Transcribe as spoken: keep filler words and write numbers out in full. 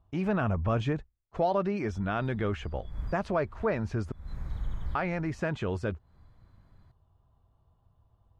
Even on a budget, quality is non-negotiable. That's why Quince is the high-end essentials at